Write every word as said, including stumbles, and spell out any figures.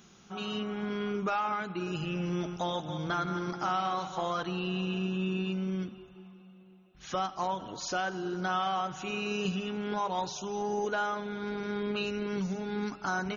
من بعدهم قرنا آخرين فأرسلنا فيهم رسولا منهم أن